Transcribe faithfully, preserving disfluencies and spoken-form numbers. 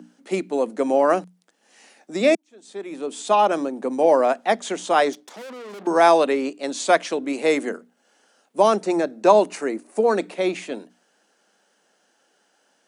people of Gomorrah. The ancient cities of Sodom and Gomorrah exercised total liberality in sexual behavior, vaunting adultery, fornication,